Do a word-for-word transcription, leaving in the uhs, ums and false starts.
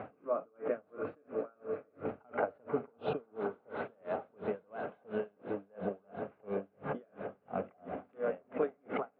right the way down with a simple allocation. Okay, so if we've got suitable request there, we'll be at the absolute level there for... Yeah. Okay. Yeah, completely flat